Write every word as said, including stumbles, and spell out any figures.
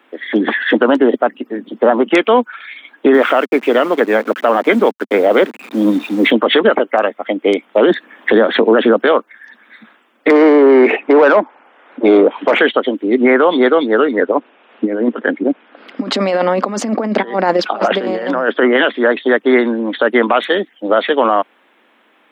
simplemente de estar quedarme quieto y dejar que hicieran lo que, lo que estaban haciendo, porque, a ver, es imposible aceptar a esta gente, ¿sabes? Sería, hubiera sido peor. Eh, y bueno, eh, pues esto, sentir miedo, miedo, miedo y miedo, miedo y impotencia. Mucho miedo, ¿no? ¿Y cómo se encuentra ahora después ahora de...? Estoy bien, no, estoy bien, estoy, estoy, aquí en, estoy aquí en base, en base con la